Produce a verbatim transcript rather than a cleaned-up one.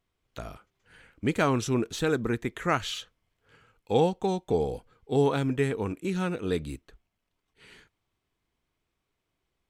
Mikä on sun celebrity crush? O K K, O M D on ihan legit.